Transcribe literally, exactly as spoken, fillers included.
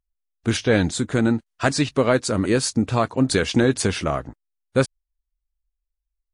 bestellen zu können, hat sich bereits am ersten Tag und sehr schnell zerschlagen.